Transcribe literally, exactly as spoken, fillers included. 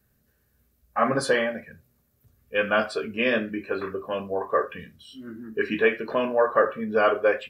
I'm going to say Anakin. And that's, again, because of the Clone War cartoons. Mm-hmm. If you take the Clone War cartoons out of that,